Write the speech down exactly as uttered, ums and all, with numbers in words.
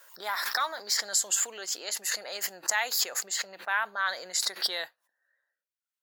ja, kan het misschien dan soms voelen dat je eerst misschien even een tijdje of misschien een paar maanden in een stukje